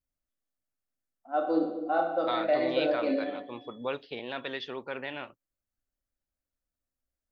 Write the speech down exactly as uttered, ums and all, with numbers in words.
आप आप तो अपने हाँ, तुम पेरेंट्स को यही काम अकेले। करना, तुम फुटबॉल खेलना पहले शुरू कर देना।